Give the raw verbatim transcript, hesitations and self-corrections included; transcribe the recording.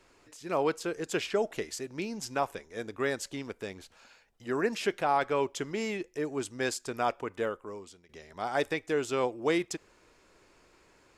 It's, you know, it's a it's a showcase. It means nothing in the grand scheme of things. You're in Chicago. To me, it was missed to not put Derrick Rose in the game. I, I think there's a way to